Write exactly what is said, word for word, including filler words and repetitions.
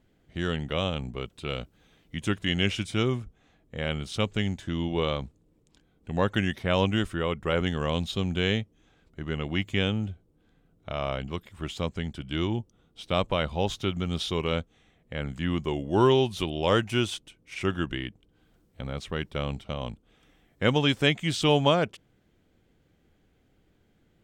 here and gone. But uh, you took the initiative, and it's something to uh, to mark on your calendar if you're out driving around someday, maybe on a weekend, uh, and looking for something to do. Stop by Halstead, Minnesota, and view the world's largest sugar beet, and that's right downtown. Emily, thank you so much.